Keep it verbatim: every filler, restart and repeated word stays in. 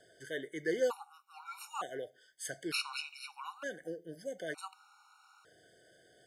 Et d'ailleurs, on le voit, alors ça peut changer du jour au lendemain, on, on voit par exemple